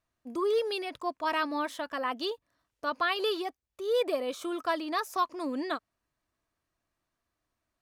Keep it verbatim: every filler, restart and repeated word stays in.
दुई मिनेटको परामर्शका लागि तपाईँले यति धेरै शुल्क लिन सक्नुहुन्न!